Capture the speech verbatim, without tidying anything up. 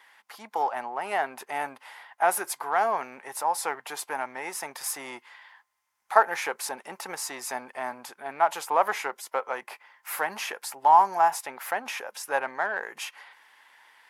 people and land. And as it's grown, it's also just been amazing to see partnerships and intimacies and, and, and not just loverships, but like friendships, long-lasting friendships that emerge.